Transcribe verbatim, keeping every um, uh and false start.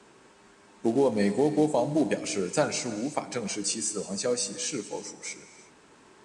不过，美国国防部表示暂时无法证实其死亡消息是否属实。